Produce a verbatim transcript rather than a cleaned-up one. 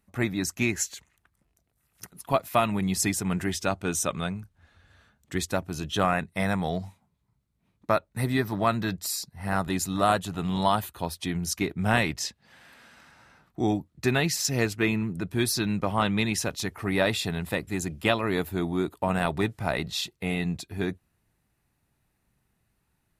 previous guest. It's quite fun when you see someone dressed up as something, dressed up as a giant animal. But have you ever wondered how these larger-than-life costumes get made? Well, Denise has been the person behind many such a creation. In fact, there's a gallery of her work on our webpage, and her